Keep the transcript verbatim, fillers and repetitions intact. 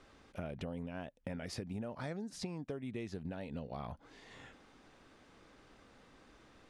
uh, during that. And I said, you know, I haven't seen thirty Days of Night in a while.